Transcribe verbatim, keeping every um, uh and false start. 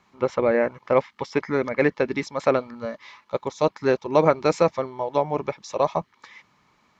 هندسة بقى. يعني انت لو بصيت لمجال التدريس مثلا ككورسات لطلاب هندسة، فالموضوع مربح بصراحة.